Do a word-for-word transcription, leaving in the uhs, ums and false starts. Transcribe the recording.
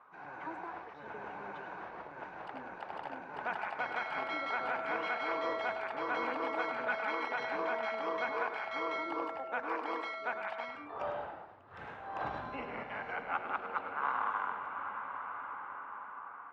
How's that for keeping the energy up?